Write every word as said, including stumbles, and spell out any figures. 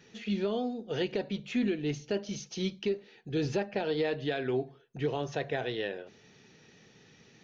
Le suivant récapitule les statistiques de Zakaria Diallo durant sa carrière.